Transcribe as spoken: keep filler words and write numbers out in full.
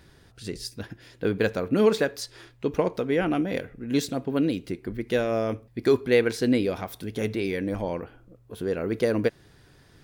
Precis, där vi berättar att nu har det släppts, då pratar vi gärna med er. Vi lyssnar på vad ni tycker, vilka, vilka upplevelser ni har haft, vilka idéer ni har och så vidare. Vilka är de